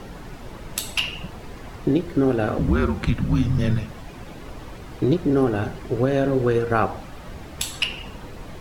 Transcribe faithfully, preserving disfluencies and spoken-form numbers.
Nick Nola weeru kit wuy ñene. Nick Nola weeru way rap.